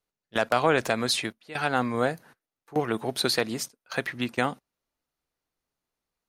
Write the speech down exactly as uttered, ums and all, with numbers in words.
La parole est à Monsieur Pierre-Alain Muet, pour le groupe socialiste, républicain.